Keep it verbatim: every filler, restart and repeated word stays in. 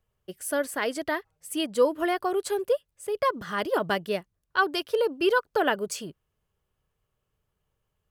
ଏକ୍ସର୍ସାଇଜଟା ସିଏ ଯୋଉ ଭଳିଆ କରୁଛନ୍ତି, ସେଇଟା ଭାରି ଅବାଗିଆ ଆଉ ଦେଖିଲେ ବିରକ୍ତ ଲାଗୁଛି ।